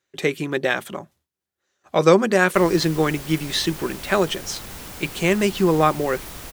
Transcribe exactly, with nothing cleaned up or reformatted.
taking modafinil. Although modafinil isn't going to give you super intelligence, it can make you a lot more